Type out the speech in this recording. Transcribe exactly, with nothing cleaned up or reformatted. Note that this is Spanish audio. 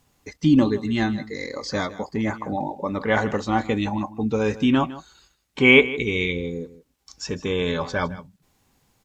destino que tenían, que, o sea, vos tenías como, cuando creabas el personaje tenías unos puntos de destino que eh, se te, o sea,